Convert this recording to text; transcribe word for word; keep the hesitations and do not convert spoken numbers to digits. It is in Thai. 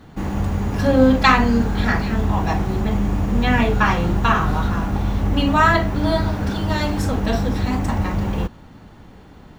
คือการหาทางออกแบบนี้มันง่ายไปหรือเปล่าอะคะมินว่าเรื่องที่ง่ายที่สุดก็คือแค่จัดการตัวเอง